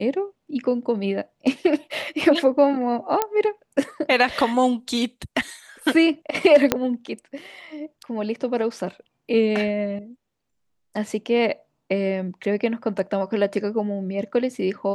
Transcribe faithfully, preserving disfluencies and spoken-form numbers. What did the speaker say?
dinero y con comida. Y fue como, oh, mira. Eras como un kit. Sí, era como un kit, como listo para usar. Eh, así que eh, creo que nos contactamos con la chica como un miércoles y dijo,